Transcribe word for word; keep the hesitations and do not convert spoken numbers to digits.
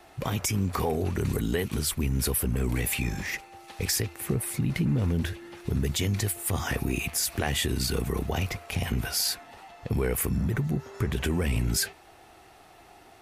Biting cold and relentless winds offer no refuge, except for a fleeting moment when magenta fireweed splashes over a white canvas and where a formidable predator reigns.